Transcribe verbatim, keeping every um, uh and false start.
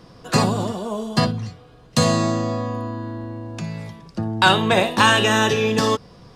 雨上がりの